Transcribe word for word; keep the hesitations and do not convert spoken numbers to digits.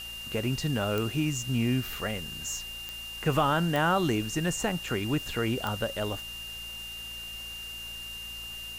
getting to know his new friends. Kavan now lives in a sanctuary with three other elephants.